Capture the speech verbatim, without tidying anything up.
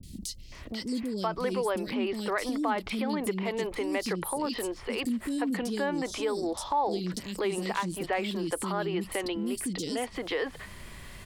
But Liberal M Ps threatened by Teal independents in metropolitan seats have confirmed the deal will hold, leading to accusations the party is sending mixed messages.